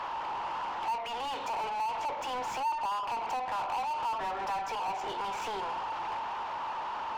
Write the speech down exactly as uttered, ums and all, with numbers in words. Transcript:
I believe the United Team Singapore can tackle any problem daunting as it may seem.